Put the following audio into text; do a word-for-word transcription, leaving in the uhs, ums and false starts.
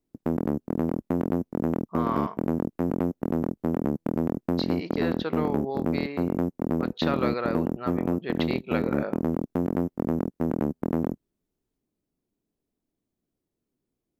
हाँ। ठीक है, चलो वो भी अच्छा लग रहा है, उतना भी मुझे ठीक लग रहा है।